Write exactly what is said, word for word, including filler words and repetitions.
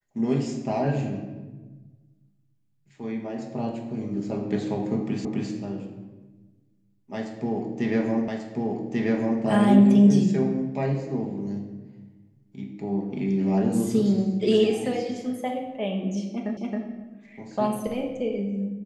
No estágio foi mais prático ainda, sabe? O pessoal foi pro pro estágio. Mas, pô, teve a, van- mas, pô, teve a Ah, vantagem de eu conhecer entendi. um país novo, né? E, pô, e várias outras Sim, isso a gente experiências, não se arrepende. com Com certeza. certeza.